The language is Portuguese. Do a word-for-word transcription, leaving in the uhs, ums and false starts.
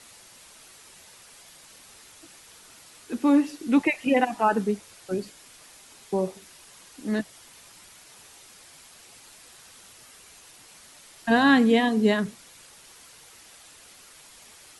Pois, do que é que era a Barbie? Pois, pô. Mas, ah, yeah, yeah.